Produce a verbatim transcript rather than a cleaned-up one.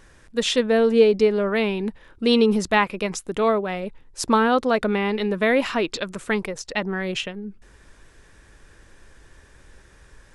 The Chevalier de Lorraine, leaning his back against the doorway, smiled like a man in the very height of the frankest admiration.